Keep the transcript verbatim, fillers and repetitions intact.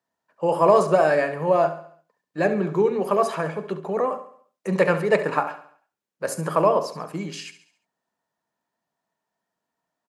هو خلاص بقى يعني هو لَم الجون وخلاص هيحط الكورة، أنت كان في إيدك تلحقها، بس أنت خلاص ما فيش.